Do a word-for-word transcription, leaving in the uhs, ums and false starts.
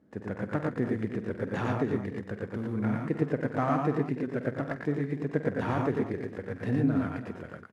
Kita kata kita kita kata kita kita kata na kita kata kita kita kata kita kita kata kita kita kata kita kata